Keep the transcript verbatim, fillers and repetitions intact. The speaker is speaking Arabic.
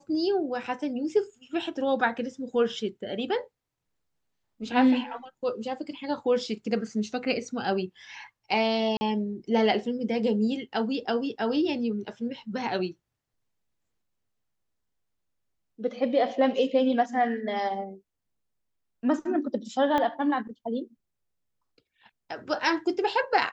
حسني وحسن يوسف، وفي واحد رابع كده اسمه خورشيد تقريبا. مش عارفه امم. عمر خور- مش عارفه كان حاجه خورشيد كده، بس مش فاكره اسمه قوي. آم لا لا، الفيلم ده جميل قوي قوي قوي، يعني من الافلام اللي بحبها قوي. بتحبي افلام ايه تاني مثلا؟ آه، مثلا كنت بتتفرجي على افلام لعبد الحليم؟ ب- انا كنت بحب